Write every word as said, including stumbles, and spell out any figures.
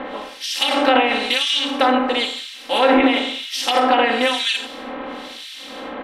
সরকারের নিয়মতান্ত্রিক অধীনে সরকারের নিয়মের